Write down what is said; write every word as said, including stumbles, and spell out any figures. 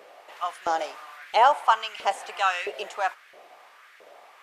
of money. Our funding has to go into our